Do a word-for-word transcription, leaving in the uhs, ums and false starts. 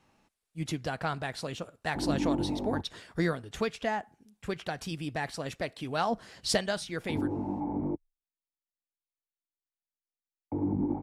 YouTube.com backslash backslash Audacy Sports, or you're on the Twitch chat, twitch.tv backslash BetQL. Send us your favorite